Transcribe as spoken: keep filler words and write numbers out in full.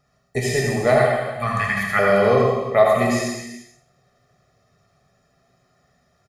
es el lugar donde el explorador Raffles